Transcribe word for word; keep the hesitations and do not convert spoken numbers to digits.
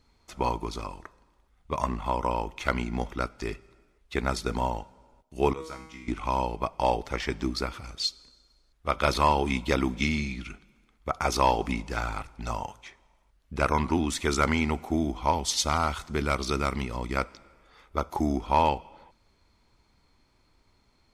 واگذار و آنها را کمی مهلت ده که نزد ما غل و زنجیرها و آتش دوزخ است و غذایی گلوگیر و عذابی دردناک. در آن روز که زمین و کوه ها سخت به لرزه در می آید و کوه ها